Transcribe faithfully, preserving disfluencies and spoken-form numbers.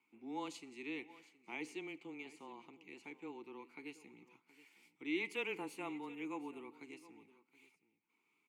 무엇인지를 말씀을 통해서 함께 살펴보도록 하겠습니다. 우리 일 절을 다시 한번 읽어보도록 하겠습니다.